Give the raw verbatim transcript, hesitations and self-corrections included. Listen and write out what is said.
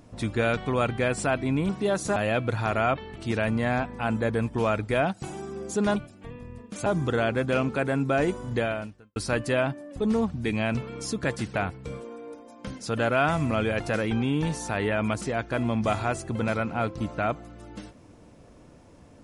juga keluarga saat ini. Biasa saya berharap kiranya Anda dan keluarga senantiasa berada dalam keadaan baik dan tentu saja penuh dengan sukacita. Saudara, melalui acara ini saya masih akan membahas kebenaran Alkitab.